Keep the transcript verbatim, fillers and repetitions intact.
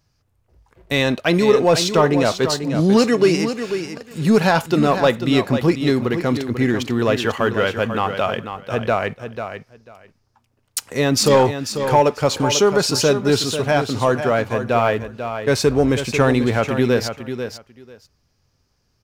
And I knew and what it was starting it was up. Starting it's up. literally, it's literally it, you would have to not have like to be a complete like, noob when it comes to computers to realize your hard drive had not died, had died, had died, had died. And so, yeah, and so called up customer called service and said, "This is what happened. Hard drive had died." I said, "Well, Mister Charney, we have to do this."